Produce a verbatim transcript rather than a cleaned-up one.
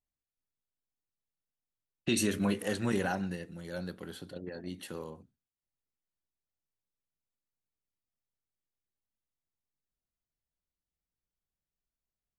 Sí, sí, es muy, es muy grande, muy grande, por eso te había dicho.